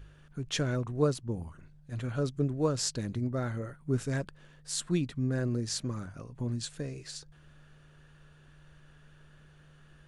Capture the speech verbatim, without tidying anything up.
Her child was born, and her husband was standing by her with that sweet manly smile upon his face.